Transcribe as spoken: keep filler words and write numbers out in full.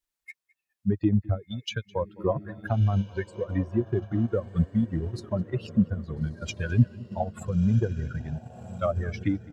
Mit dem K I-Chatbot Grok kann man sexualisierte Bilder und Videos von echten Personen erstellen, auch von Minderjährigen. Daher steht